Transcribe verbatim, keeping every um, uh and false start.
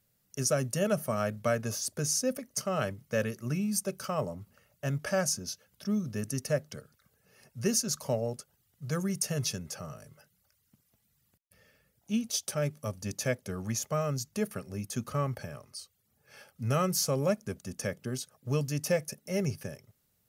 is identified by the specific time that it leaves the column and passes through the detector. This is called the retention time. Each type of detector responds differently to compounds. Non-selective detectors will detect anything.